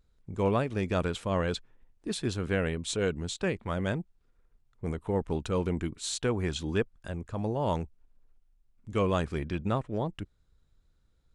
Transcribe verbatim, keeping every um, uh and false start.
Golightly got as far as, "This is a very absurd mistake, my men," when the corporal told him to stow his lip and come along. Golightly did not want to.